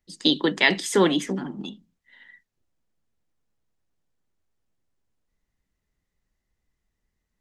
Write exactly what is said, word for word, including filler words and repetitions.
生きていくって飽きそうですもんね。